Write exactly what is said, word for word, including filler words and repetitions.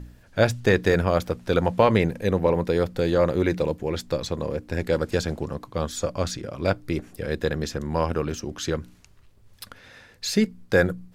S T T:n haastattelema P A Min edunvalvontajohtaja Jaana Ylitalo puolesta sanoi, että he käyvät jäsenkunnan kanssa asiaa läpi ja etenemisen mahdollisuuksia. Sitten